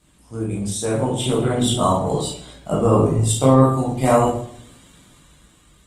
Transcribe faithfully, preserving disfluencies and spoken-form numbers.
including several children's novels about historical Cal